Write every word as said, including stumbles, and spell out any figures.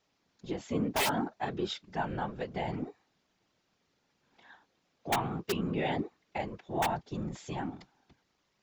Jacinta Abisheganawaden, Guang Bingyuan, and Phua Kin Siang.